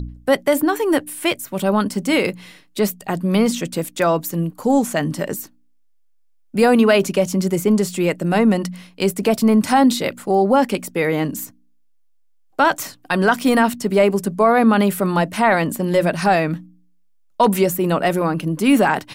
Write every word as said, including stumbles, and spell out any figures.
But there's nothing that fits what I want to do, just administrative jobs and call centres. The only way to get into this industry at the moment is to get an internship or work experience. But I'm lucky enough to be able to borrow money from my parents and live at home. Obviously not everyone can do that,